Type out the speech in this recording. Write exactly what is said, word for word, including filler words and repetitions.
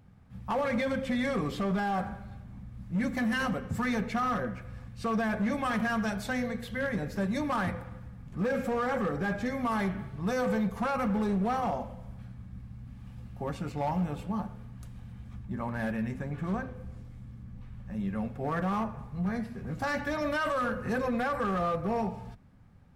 I want to give it to you so that you can have it free of charge, so that you might have that same experience, that you might live forever, that you might live incredibly well. Of course, as long as what? You don't add anything to it, and you don't pour it out and waste it. In fact, it'll never, it'll never uh, go